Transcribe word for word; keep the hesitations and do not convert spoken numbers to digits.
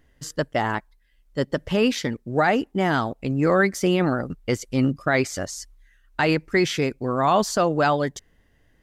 is the fact that the patient right now in your exam room is in crisis. I appreciate we're all so well